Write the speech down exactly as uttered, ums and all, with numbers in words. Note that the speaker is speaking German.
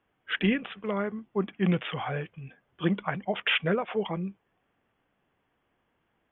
Stehen zu bleiben und innezuhalten bringt einen oft schneller voran.